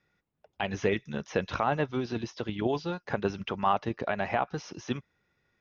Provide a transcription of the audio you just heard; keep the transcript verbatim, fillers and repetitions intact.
Eine seltene zentralnervöse Listeriose kann der Symptomatik einer Herpes simplex